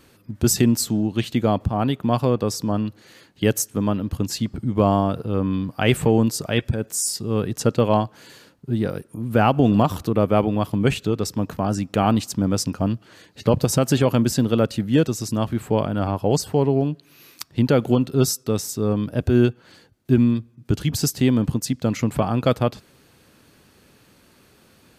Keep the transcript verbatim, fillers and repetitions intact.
bis hin zu richtiger Panikmache, dass man jetzt, wenn man im Prinzip über ähm, iPhones, iPads äh, et cetera ja, Werbung macht oder Werbung machen möchte, dass man quasi gar nichts mehr messen kann. Ich glaube, das hat sich auch ein bisschen relativiert. Das ist nach wie vor eine Herausforderung. Hintergrund ist, dass ähm, Apple im Betriebssystem im Prinzip dann schon verankert hat,